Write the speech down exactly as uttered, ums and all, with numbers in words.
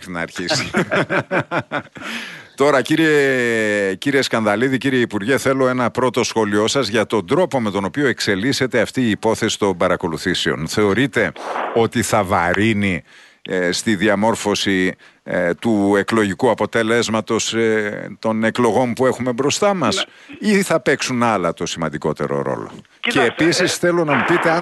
να αρχίσει. Τώρα κύριε, κύριε Σκανδαλίδη, κύριε Υπουργέ, θέλω ένα πρώτο σχόλιο σας για τον τρόπο με τον οποίο εξελίσσεται αυτή η υπόθεση των παρακολουθήσεων. Θεωρείτε ότι θα βαρύνει ε, στη διαμόρφωση ε, του εκλογικού αποτελέσματος ε, των εκλογών που έχουμε μπροστά μας, ναι, ή θα παίξουν άλλα το σημαντικότερο ρόλο? Κοιτάξτε, και επίσης ε... θέλω να μου πείτε